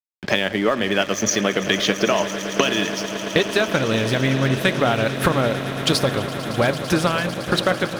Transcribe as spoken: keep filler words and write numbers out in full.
depending on who you are, maybe that doesn't seem like a big shift at all, but it is. It definitely is. I mean, when you think about it from a just like a web design perspective,